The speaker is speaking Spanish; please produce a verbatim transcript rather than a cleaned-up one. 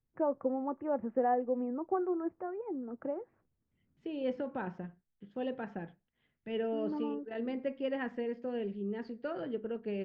Claro, ¿cómo motivarse a hacer algo mismo cuando uno está bien, ¿no crees? Sí, eso pasa, suele pasar. Pero si No, realmente quieres hacer esto del gimnasio y todo, yo creo que